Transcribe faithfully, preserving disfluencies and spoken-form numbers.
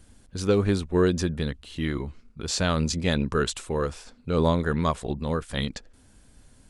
As though his words had been a cue, the sounds again burst forth, no longer muffled nor faint.